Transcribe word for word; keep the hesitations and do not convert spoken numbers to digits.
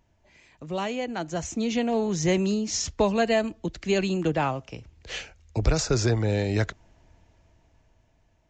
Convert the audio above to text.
Vlaje nad zasněženou zemí s pohledem utkvělým do dálky. Obraz zimy, jak